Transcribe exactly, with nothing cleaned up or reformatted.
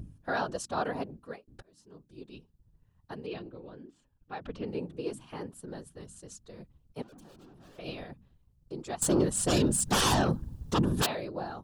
Her eldest daughter had great personal beauty, and the younger ones, by pretending to be as handsome as their sister, imitating fair, in dressing in the same style, did very well.